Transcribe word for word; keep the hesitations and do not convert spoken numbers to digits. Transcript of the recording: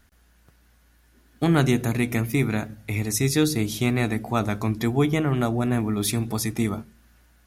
Una dieta rica en fibra, ejercicios e higiene adecuada contribuyen a una buena evolución positiva.